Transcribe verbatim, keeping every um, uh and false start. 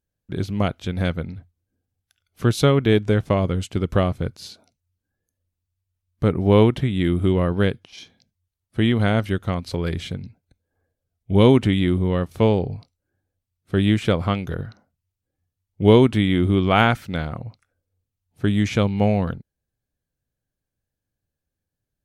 is much in heaven, for so did their fathers to the prophets. But woe to you who are rich, for you have your consolation. Woe to you who are full, for you shall hunger. Woe to you who laugh now, for you shall mourn.